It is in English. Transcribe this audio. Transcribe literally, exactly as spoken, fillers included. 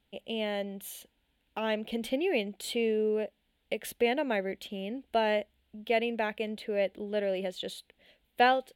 and I'm continuing to expand on my routine, but getting back into it literally has just felt